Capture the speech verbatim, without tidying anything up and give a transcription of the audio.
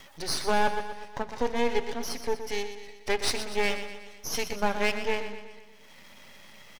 De Swab comprenait les principautés d'Etschingen, Sigmaringen,